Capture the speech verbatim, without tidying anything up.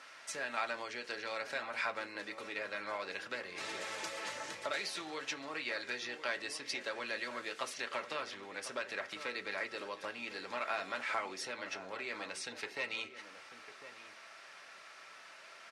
على موجات جوهر مرحبا بكم إلى هذا الموعد الإخباري. رئيس الجمهورية الباجي قائد السبسي تولى اليوم بقصر قرطاج بمناسبة الاحتفال بالعيد الوطني للمرأة منح وسام الجمهورية من الصنف الثاني